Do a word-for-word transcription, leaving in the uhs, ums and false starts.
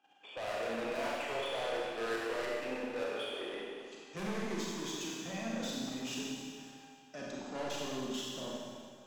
side, and the natural side is very frightening and devastating. Henry, is, is Japan as a nation at the crossroads of